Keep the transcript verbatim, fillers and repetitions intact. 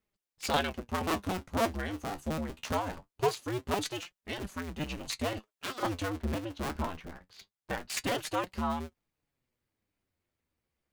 Sign up with promo code PROGRAM for a four-week trial, plus free postage and a free digital scale. Long-term commitments or contracts. That's Stamps dot com.